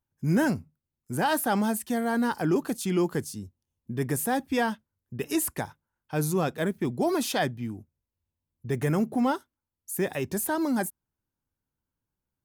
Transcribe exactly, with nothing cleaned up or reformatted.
Nan za a samu hasken rana a lokaci-lokaci daga safiya da iska har zuwa ƙarfe goma sha biyu. Daga nan kuma sai a yi ta samun haske.